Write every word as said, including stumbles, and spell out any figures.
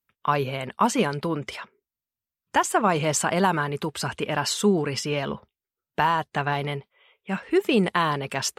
Aiheen asiantuntija. Tässä vaiheessa elämääni tupsahti eräs suuri sielu, päättäväinen ja hyvin äänekäs